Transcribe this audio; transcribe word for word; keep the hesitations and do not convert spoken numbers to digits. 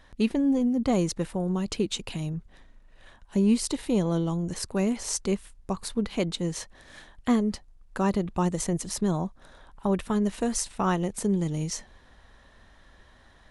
even in the days before my teacher came. I used to feel along the square, stiff boxwood hedges, and, guided by the sense of smell, I would find the first violets and lilies.